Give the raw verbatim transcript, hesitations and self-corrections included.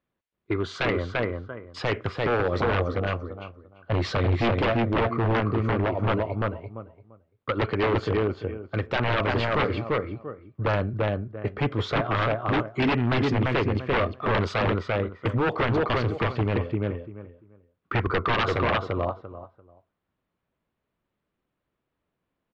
He was saying, he was saying take the four as an average. And he's saying, if you get Walker and Wendy for a lot of money, a lot of money, but look at the other two. And if Danny Alves is free, then then if people say, oh, he didn't mention any figures, I'm going to say, I'm going to say, if Walker ends up costing fifty million, people go, God, that's a lot, that's a lot.